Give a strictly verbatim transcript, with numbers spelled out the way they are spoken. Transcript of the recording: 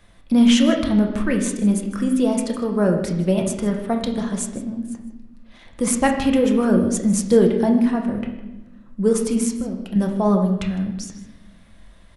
In a short time a priest in his ecclesiastical robes advanced to the front of the hustings. The spectators rose and stood uncovered, whilst he spoke in the following terms.